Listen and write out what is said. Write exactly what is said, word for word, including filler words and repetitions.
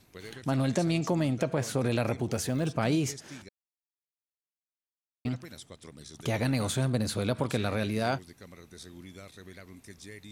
Manuel también comenta pues, sobre la reputación del país, que haga negocios en Venezuela, porque la realidad